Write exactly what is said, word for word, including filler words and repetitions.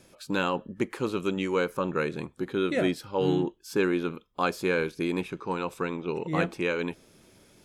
now because of the new way of fundraising, because of yeah. these whole mm. series of I C Os, the initial coin offerings or yep. I T O.